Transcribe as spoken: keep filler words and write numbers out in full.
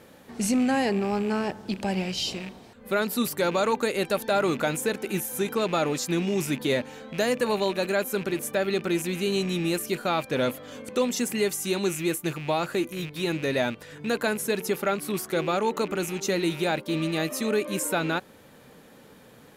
Земная, но она и парящая. Французская барокко – это второй концерт из цикла барочной музыки. До этого волгоградцам представили произведения немецких авторов, в том числе всем известных Баха и Генделя. На концерте «Французская барокко» прозвучали яркие миниатюры и сонаты